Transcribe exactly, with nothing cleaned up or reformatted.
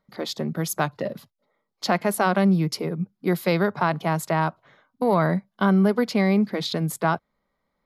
Christian perspective. Check us out on YouTube, your favorite podcast app, or on libertarian christians dot com.